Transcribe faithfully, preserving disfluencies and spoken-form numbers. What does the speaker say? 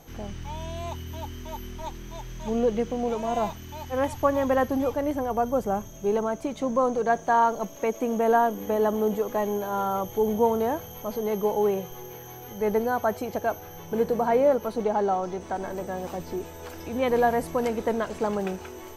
Mulut dia pun mulut marah. Respon yang Bella tunjukkan ni sangat baguslah. Bila makcik cuba untuk datang, uh, petting Bella, Bella menunjukkan uh, punggung dia, maksudnya go away. Dia dengar pakcik cakap benda tu bahaya, lepas tu dia halau, dia tak nak dengar dengan pakcik. Ini adalah respon yang kita nak selama ni.